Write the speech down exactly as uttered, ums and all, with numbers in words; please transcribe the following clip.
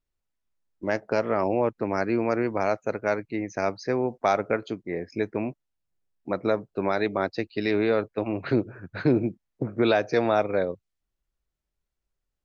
मैं कर रहा हूँ, और तुम्हारी उम्र भी भारत सरकार के हिसाब से वो पार कर चुकी है, इसलिए तुम, मतलब तुम्हारी बाँछें खिली हुई और तुम गुलाचे मार रहे हो।